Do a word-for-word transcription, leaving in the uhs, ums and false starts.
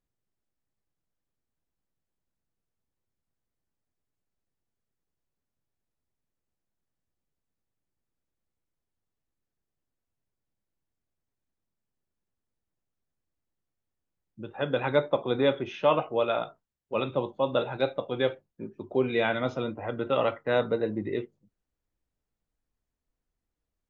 بتحب الحاجات التقليدية في الشرح ولا ولا انت بتفضل الحاجات التقليدية في في كل، يعني مثلا تحب تقرا كتاب بدل بي دي اف؟